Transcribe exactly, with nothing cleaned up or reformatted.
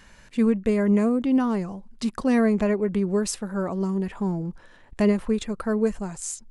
She would bear no denial, declaring that it would be worse for her alone at home than if we took her with us,